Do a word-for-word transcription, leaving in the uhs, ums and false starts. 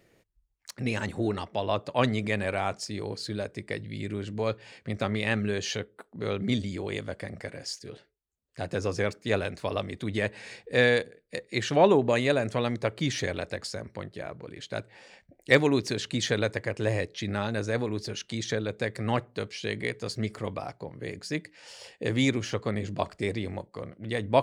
néhány hónap alatt annyi generáció születik egy vírusból, mint ami emlősökből millió éveken keresztül. Tehát ez azért jelent valamit, ugye? És valóban jelent valamit a kísérletek szempontjából is. Tehát evolúciós kísérleteket lehet csinálni, az evolúciós kísérletek nagy többségét az mikrobákon végzik, vírusokon és baktériumokon. Ugye egy